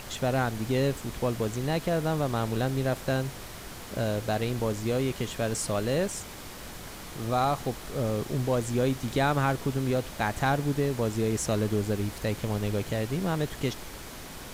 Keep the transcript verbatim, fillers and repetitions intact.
هیچ برای همدیگه فوتبال بازی نکردن و معمولا میرفتن برای این بازی ها یک کشور ثالث و خب اون بازی های دیگه هم هر کدوم یا تو قطر بوده، بازی های سال دو هزار و هفده که ما نگاه کردیم همه تو کشور